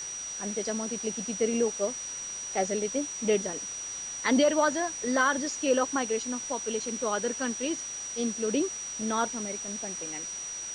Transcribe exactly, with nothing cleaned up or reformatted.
आणि त्याच्यामुळे तिथले कितीतरी लोक काय झाले ते डेड झाले. And there was a large scale of migration of population to other countries, including North American continent.